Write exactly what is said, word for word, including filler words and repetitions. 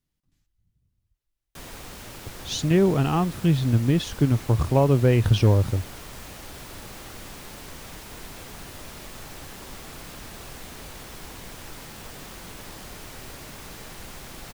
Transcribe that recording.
Sneeuw en aanvriezende mist kunnen voor gladde wegen zorgen.